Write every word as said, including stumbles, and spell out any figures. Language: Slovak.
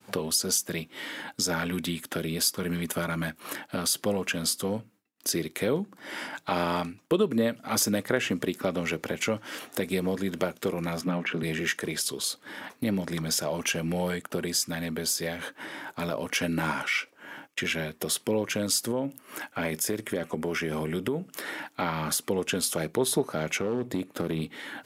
tou sestry, za ľudí, ktorí, s ktorými vytvárame spoločenstvo, cirkev. A podobne, asi najkrajším príkladom, že prečo, tak je modlitba, ktorú nás naučil Ježiš Kristus. Nemodlíme sa Oče môj, ktorý si na nebesiach, ale Oče náš. Čiže to spoločenstvo aj cirkvi ako Božieho ľudu a spoločenstvo aj poslucháčov, tí, ktorí